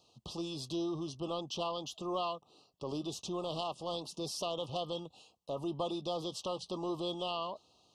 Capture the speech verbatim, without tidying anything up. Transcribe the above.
Please Do, who's been unchallenged throughout. The lead is two and a half lengths this side of Heaven. Everybody Does It starts to move in now.